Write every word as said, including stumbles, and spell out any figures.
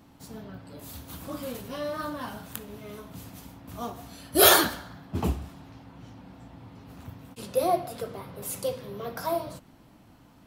算了，对 ，OK， 刚刚他买了什么呀？哦。Dad, think about skipping my class.